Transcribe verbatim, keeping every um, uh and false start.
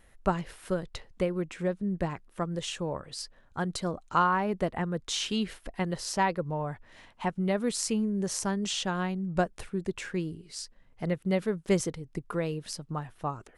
By foot they were driven back from the shores, until I that am a chief and a sagamore have never seen the sun shine but through the trees, and have never visited the graves of my fathers.